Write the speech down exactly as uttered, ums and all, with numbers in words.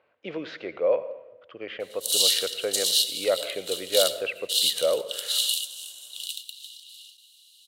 Iwulskiego, który się pod tym oświadczeniem, jak się dowiedziałem, też podpisał.